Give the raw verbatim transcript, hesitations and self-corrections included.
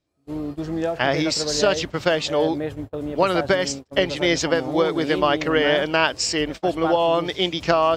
Uh, he's such a professional, one of the best engineers I've ever worked with in my career, and that's in Formula One, IndyCar,